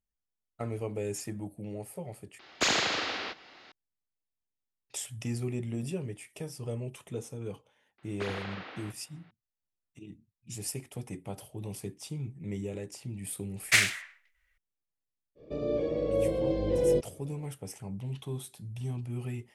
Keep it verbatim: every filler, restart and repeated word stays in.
Ah, mais enfin, bah, c'est beaucoup moins fort, en fait. Tu- Je suis désolé de le dire, mais tu casses vraiment toute la saveur. Et, euh, et aussi, et je sais que toi, t'es pas trop dans cette team, mais il y a la team du saumon fumé. Et tu vois, ça c'est trop dommage parce qu'un bon toast bien beurré